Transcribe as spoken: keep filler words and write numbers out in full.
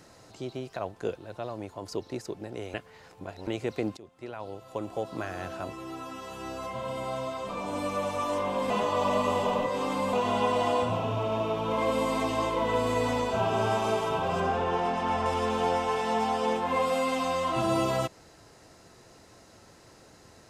ที่ที่เราเกิดแล้วก็เรามีความสุขที่สุดนั่นเองนะแบบนี้คือเป็นจุดที่เราค้นพบมาครับ